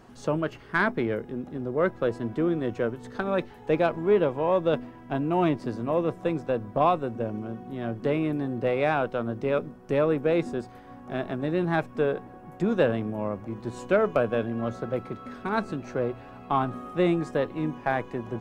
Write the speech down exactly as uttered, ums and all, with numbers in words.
so much happier in, in the workplace and doing their job. It's kind of like they got rid of all the annoyances and all the things that bothered them, you know, day in and day out on a da daily basis, and, and they didn't have to do that anymore or be disturbed by that anymore, so they could concentrate on things that impacted the